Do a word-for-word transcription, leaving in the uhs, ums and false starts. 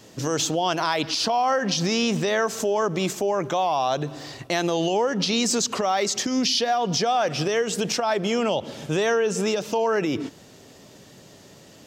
Verse one, I charge thee therefore before God and the Lord Jesus Christ, who shall judge. There's the tribunal. There is the authority.